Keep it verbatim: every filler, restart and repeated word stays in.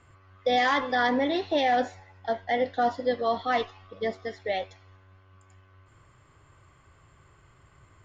There are not many hills of any considerable height in this district.